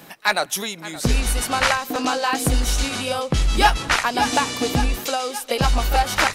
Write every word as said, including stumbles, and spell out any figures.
and I dream music. This is my life and my life's in the studio. Yep, and I'm back with new flows. They love my first track.